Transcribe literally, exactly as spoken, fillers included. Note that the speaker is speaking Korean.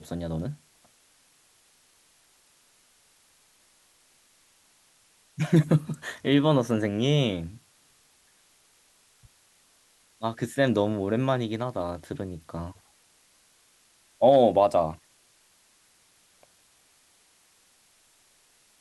없었냐 너는? 일본어 선생님? 아, 그 쌤 너무 오랜만이긴 하다, 들으니까. 어, 맞아.